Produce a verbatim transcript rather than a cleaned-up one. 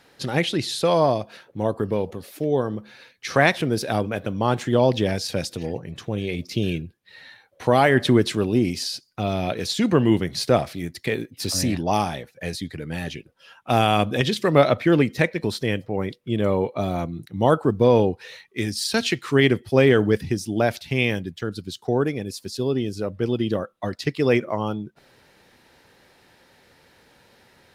And I actually saw Marc Ribot perform tracks from this album at the Montreal Jazz Festival in twenty eighteen. Prior to its release, uh, it's super moving stuff you, to, to see oh, yeah. live, as you could imagine. Um, and just from a, a purely technical standpoint, you know, um, Marc Ribot is such a creative player with his left hand in terms of his chording and his facility, his ability to ar- articulate on